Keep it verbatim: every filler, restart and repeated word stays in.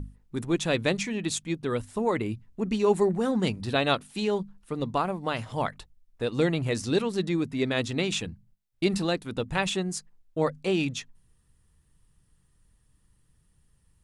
with which I venture to dispute their authority would be overwhelming did I not feel, from the bottom of my heart, that learning has little to do with the imagination, intellect with the passions, or age